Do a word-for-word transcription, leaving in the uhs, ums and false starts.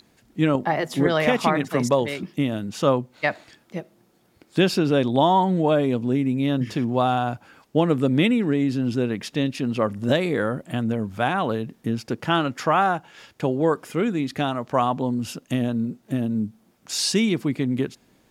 you know, uh, it's we're really catching a hard it from both ends. So yep, yep. This is a long way of leading into why one of the many reasons that extensions are there and they're valid is to kind of try to work through these kind of problems and and see if we can get